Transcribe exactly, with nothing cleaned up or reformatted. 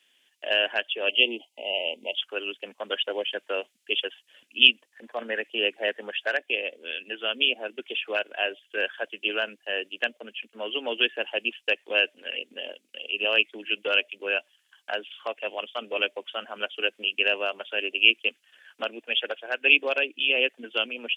هاتشي مشكور كان كنداشت باشد تا پیش از عید امکان میره که یک هیئت مشترک نظامی هر دو کشور از خط دیران دیدن کنه، چون موضوع موضوع سرحدی است و ایده‌هایی که وجود داره که گویا از خاک افغانستان بالای پاکستان حمله صورت میگیره و مسائل دیگه که مربوط میشه به سرحد. در این باره این هیئت نظامی مشترک